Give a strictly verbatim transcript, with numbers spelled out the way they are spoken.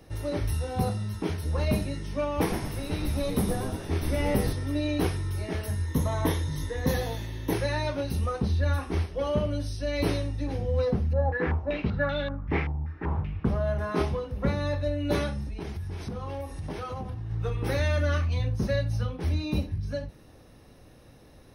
With the way you draw me, when you catch me in my stare, there is much I wanna say and do with dedication, but I would rather not be told. No, the man I intend to be.